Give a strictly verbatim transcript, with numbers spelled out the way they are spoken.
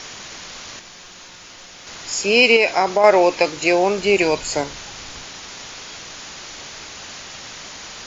Серия оборота, где он дерется.